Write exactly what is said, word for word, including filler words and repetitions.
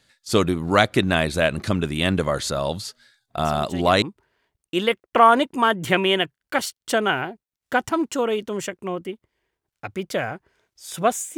So to recognize that and come to the end of ourselves, uh, like electronic माध्यमेन कश्चन कथं चोरयितुं शक्नोति? अपि च स्वस्य